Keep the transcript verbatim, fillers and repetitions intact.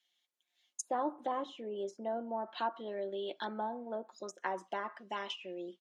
South Vacherie is known more popularly among locals as Back Vacherie.